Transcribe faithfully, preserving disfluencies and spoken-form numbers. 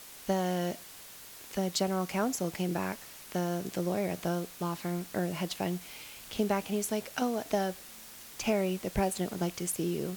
the the general counsel came back, the the lawyer at the law firm or the hedge fund came back, and he's like, oh, the Terry, the president, would like to see you.